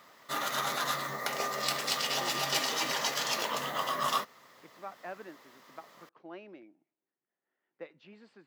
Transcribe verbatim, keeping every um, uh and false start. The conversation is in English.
It's about evidences. It's about proclaiming that Jesus is